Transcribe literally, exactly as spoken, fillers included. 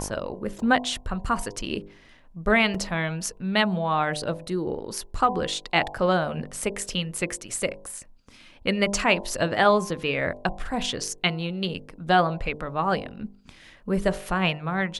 So, with much pomposity, Brantôme's Memoirs of Duels, published at Cologne, sixteen sixty-six, in the types of Elsevier, a precious and unique vellum paper volume, with a fine margin.